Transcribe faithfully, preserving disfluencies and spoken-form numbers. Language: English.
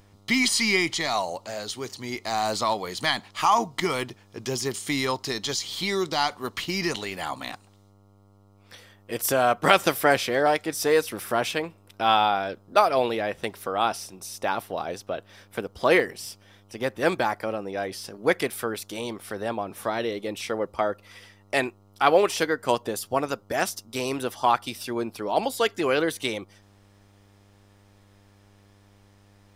B C H L is with me as always. Man, how good does it feel to just hear that repeatedly now, man? It's a breath of fresh air, I could say. It's refreshing. Uh, not only, I think, for us and staff-wise, but for the players to get them back out on the ice. A wicked first game for them on Friday against Sherwood Park. And I won't sugarcoat this. One of the best games of hockey through and through. Almost like the Oilers game.